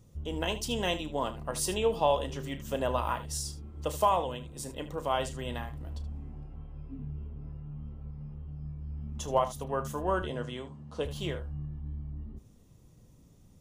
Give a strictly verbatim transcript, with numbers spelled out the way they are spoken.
In nineteen ninety-one, Arsenio Hall interviewed Vanilla Ice. The following is an improvised reenactment. To watch the word-for-word interview, click here.